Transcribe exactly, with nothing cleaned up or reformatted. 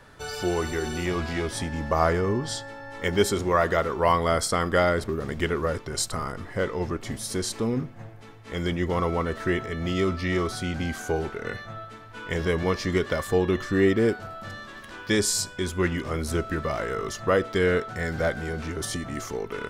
for your Neo Geo C D BIOS. And this is where I got it wrong last time, guys. We're gonna get it right this time. Head over to System, and then you're gonna wanna create a Neo Geo C D folder. And then once you get that folder created, this is where you unzip your BIOS, right there in that Neo Geo C D folder.